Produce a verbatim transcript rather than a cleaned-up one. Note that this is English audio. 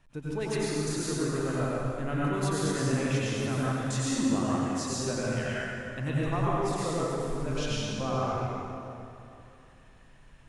The flakes were considerably cut up, and on closer examination we found two lines of seven hair, and had probably struggled for possession of the body.